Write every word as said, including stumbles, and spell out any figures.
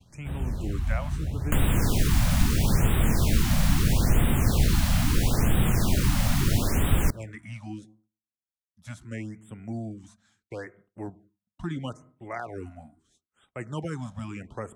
听录度讲述的video. And the Eagles just made some moves that were pretty much lateral moves. Like, nobody was really impressed